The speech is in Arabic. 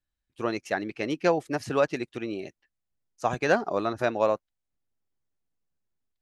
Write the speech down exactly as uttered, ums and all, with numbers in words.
الكترونكس يعني ميكانيكا وفي نفس الوقت الكترونيات، صح كده ولا انا فاهم غلط؟